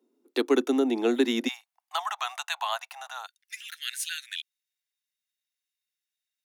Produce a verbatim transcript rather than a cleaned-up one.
കുറ്റപ്പെടുത്തുന്ന നിങ്ങളുടെ രീതി നമ്മുടെ ബന്ധത്തെ ബാധിക്കുന്നത് നിങ്ങൾക്ക് മനസ്സിലാകുന്നില്ല.